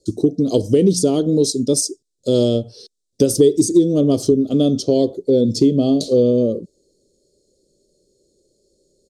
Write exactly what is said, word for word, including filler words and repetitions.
zu gucken, auch wenn ich sagen muss, und das, äh, das wär, ist irgendwann mal für einen anderen Talk äh, ein Thema, äh,